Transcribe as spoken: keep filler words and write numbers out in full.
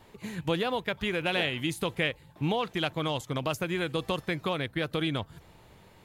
Vogliamo capire da lei, visto che molti la conoscono, basta dire dottor Tencone qui a Torino,